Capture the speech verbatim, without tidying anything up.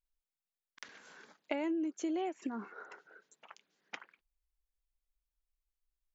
Энны телесно.